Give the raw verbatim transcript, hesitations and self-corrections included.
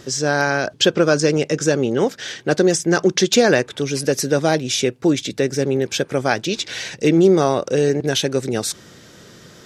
za przeprowadzenie egzaminów. Natomiast nauczyciele, którzy zdecydowali się pójść i te egzaminy przeprowadzić, mimo naszego wniosku,